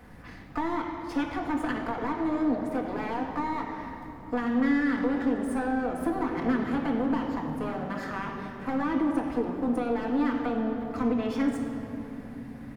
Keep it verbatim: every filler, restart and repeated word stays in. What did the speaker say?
ก็เช็ดทำความสะอาดก่อนรอบนึงเสร็จแล้วก็ล้างหน้าด้วยคลีนเซอร์ซึ่งหมอแนะนำให้เป็นรูปแบบของเจลนะคะเพราะว่าดูจากผิวคุณเจลแล้วเนี่ยเป็นคอมบิเนชั่น